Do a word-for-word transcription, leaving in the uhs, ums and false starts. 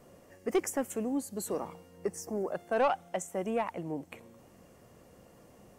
بتكسب فلوس بسرعة، اسمه الثراء السريع الممكن.